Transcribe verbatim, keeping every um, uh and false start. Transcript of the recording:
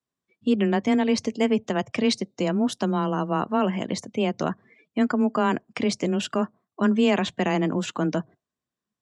Hiidon-nationalistit levittävät kristittyjä mustamaalaavaa valheellista tietoa, jonka mukaan kristinusko on vierasperäinen uskonto,